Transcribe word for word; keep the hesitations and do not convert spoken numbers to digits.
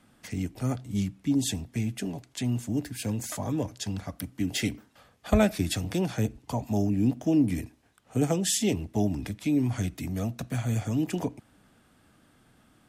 企業家，而變成被中國政府貼上反華政客嘅標籤。克拉奇曾經係國務院官員，佢響私營部門嘅經驗係點樣？特別係響中國